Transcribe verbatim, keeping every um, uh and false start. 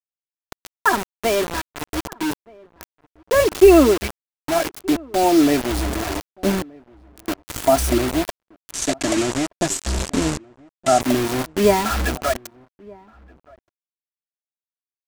Thank you. Now, the four levels of life. First level, second level, third level, yeah.